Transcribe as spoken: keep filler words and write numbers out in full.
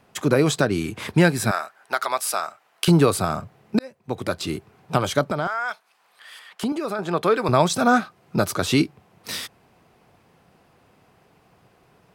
宿題をしたり、宮城さん、中松さん、金城さんで僕たち楽しかったな。金城さん家のトイレも直したな、懐かしい。